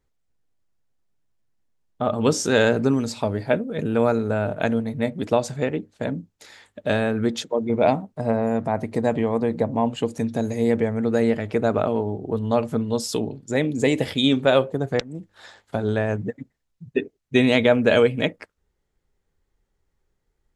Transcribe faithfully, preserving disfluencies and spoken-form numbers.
اه بص، آه، دول من اصحابي حلو، اللي هو ال- قالوا ان هناك بيطلعوا سفاري، فاهم؟ آه البيتش باجي بقى، آه بعد كده بيقعدوا يتجمعوا، شفت انت اللي هي بيعملوا دايره كده بقى و- والنار في النص، وزي زي تخييم بقى وكده، فاهمني؟ فالدنيا جامده قوي هناك.